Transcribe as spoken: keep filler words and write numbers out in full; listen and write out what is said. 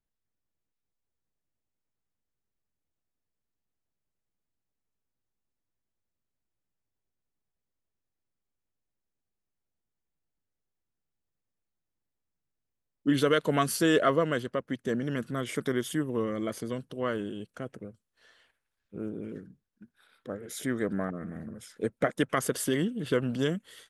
Oui, j'avais commencé avant, mais j'ai pas pu terminer. Maintenant, je suis en train de suivre euh, la saison trois et quatre. Euh, ouais, suivre ma... Épaté par cette série, j'aime bien.